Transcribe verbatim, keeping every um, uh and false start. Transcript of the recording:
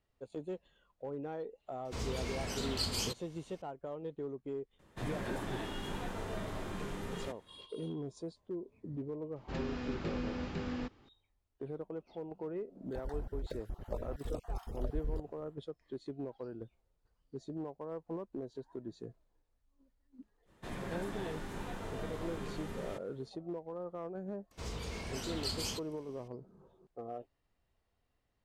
আছে যে কইনাই বিয়া বিয়া কৰি মেছেজ দিছে তাৰ কাৰণে তেওঁলোকে এই মেছেজটো দিব লগা হয় তেখেতসকলে ফোন কৰি বেয়া কৰি কৈছে তাৰপিছত ভণ্টিয়ে ফোন কৰাৰ পিছত ৰিচিভ নকৰিলে ৰিচিভ নকৰাৰ ফলত মেছেজটো দিছে তেখেতসকলে ৰিচিভ ৰিচিভ নকৰাৰ কাৰণেহে মেছেজ কৰিব লগা হ'ল